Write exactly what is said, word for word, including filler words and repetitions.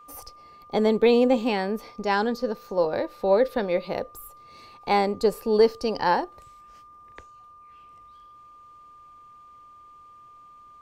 And then bringing the hands down into the floor, forward from your hips, and just lifting up.